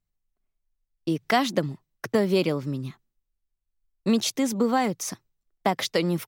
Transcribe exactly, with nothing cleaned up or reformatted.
И каждому, кто верил в меня. Мечты сбываются, так что ни в